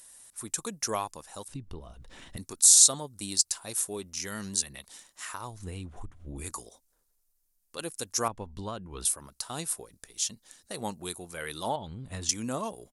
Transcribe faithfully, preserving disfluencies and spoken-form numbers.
If we took a drop of healthy blood and put some of these typhoid germs in it, how they would wiggle. But if the drop of blood was from a typhoid patient, they won't wiggle very long, as you know.